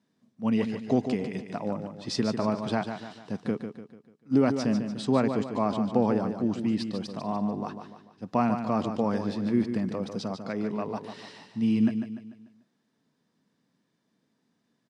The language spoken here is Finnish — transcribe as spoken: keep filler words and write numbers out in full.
moni ehkä kokee, että on. Siis sillä tavalla, että kun sä teetkö, lyöt sen suorituskaasun pohjaan kuusi viisitoista aamulla ja painat kaasupohjasi sinne yhteentoista saakka illalla, niin